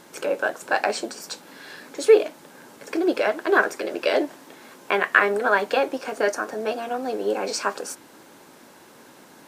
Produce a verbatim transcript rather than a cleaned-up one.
scary books, but I should just, just read it. It's going to be good. I know it's going to be good. And I'm going to like it because it's not something I normally read. I just have to